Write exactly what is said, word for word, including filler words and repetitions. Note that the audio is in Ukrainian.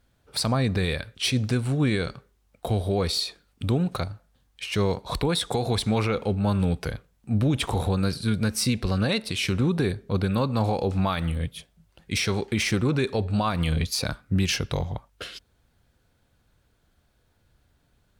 Сама ідея. Чи дивує когось думка, що хтось когось може обманути? Будь-кого на, на цій планеті, що люди один одного обманюють. І що, і що люди обманюються, більше того.